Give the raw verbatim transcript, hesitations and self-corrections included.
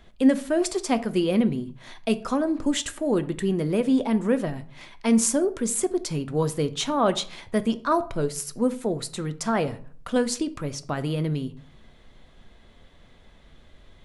In the first attack of the enemy, a column pushed forward between the levee and river, and so precipitate was their charge that the outposts were forced to retire, closely pressed by the enemy.